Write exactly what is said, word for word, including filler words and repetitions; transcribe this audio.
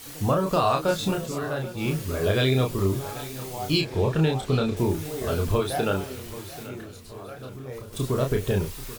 మరొక ఆకర్షణ చూడడానికి వెళ్ళగలిగినప్పుడు ఈ కోటను ఎంచుకున్నందుకు అనుభవిస్తున్నాను. ఖర్చు కూడా పెట్టాను.